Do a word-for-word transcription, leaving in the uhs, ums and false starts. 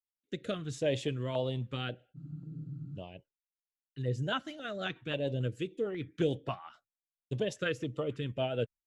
the conversation rolling, but not. And there's nothing I like better than a Victory Built Bar, the best tasting protein bar that